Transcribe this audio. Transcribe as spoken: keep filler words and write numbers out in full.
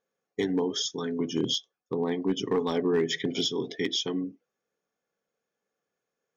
In most languages, the language or libraries can facilitate some